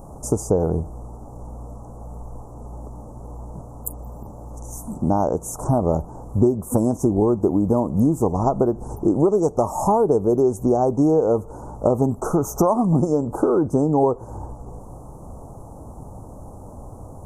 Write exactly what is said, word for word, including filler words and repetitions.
necessary. Not, it's kind of a big fancy word that we don't use a lot, but it, it really at the heart of it is the idea of, of incur- strongly encouraging or